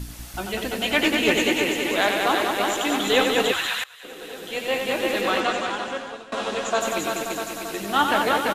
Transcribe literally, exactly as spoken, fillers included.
আমি যেটা নেগেটিভ দিয়েছি একদম এক্সট্রিম লেফট কে দেখে যে মাইনাস হান্ড্রেড আছে কি না থাকে